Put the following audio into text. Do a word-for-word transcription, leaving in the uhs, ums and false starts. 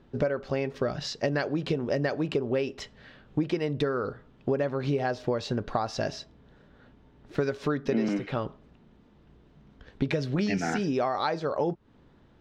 a better plan for us, and that we can and that we can wait, we can endure whatever he has for us in the process, for the fruit that mm-hmm. is to come. Because we Amen. see, our eyes are open